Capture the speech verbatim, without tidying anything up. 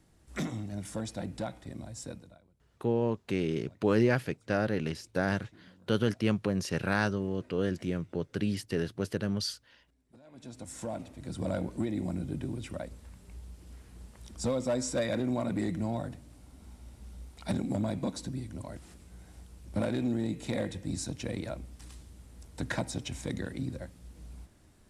que puede afectar el estar todo el tiempo encerrado, todo el tiempo triste. Después tenemos... just a front because what I really wanted to do was right. So as I say, I didn't want to be ignored. I didn't want my books to be ignored. But I didn't really care to be such a, uh, to cut such a figure either.